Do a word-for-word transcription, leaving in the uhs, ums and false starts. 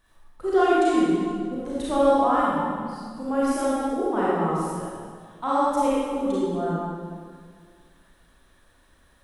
Could I do with the twelve irons for myself or my master? I'll take hold of one.